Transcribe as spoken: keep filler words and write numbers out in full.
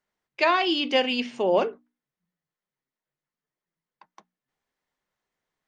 Ga i dy rif ffôn?